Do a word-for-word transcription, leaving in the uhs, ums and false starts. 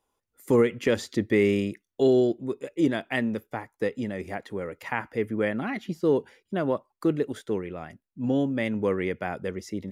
for it just to be all, you know, and the fact that, you know, he had to wear a cap everywhere. And I actually thought, you know what, good little storyline. More men worry about their receding.